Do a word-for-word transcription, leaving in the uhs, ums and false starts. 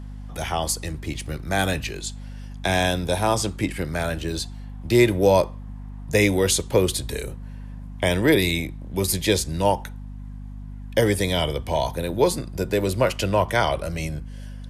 the House impeachment managers. And the House impeachment managers did what they were supposed to do, and really was to just knock everything out of the park. And it wasn't that there was much to knock out. I mean,